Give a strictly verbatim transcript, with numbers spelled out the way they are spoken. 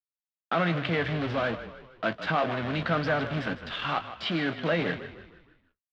I don't even care if he was like a top, when, when he comes out, if he's a top tier player.